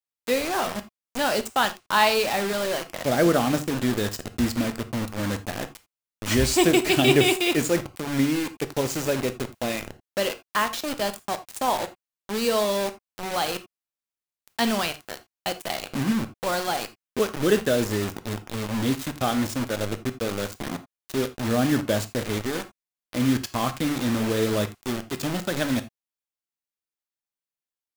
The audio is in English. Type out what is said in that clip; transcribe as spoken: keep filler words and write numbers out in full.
There you go. No, it's fun. I, I really like it. But I would honestly do this if these microphones weren't attached. Just to kind of, it's like, for me, the closest I get to playing. But it actually does help solve real life annoyances, I'd say. Mm-hmm. Or like... What what it does is, it, it makes you cognizant that other people are listening. So you're on your best behavior, and you're talking in a way like, it's almost like having a